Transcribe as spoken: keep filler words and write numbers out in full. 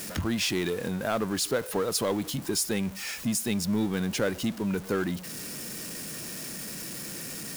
appreciate it, and out of respect for it, that's why we keep this thing, these things moving and try to keep them to thirty.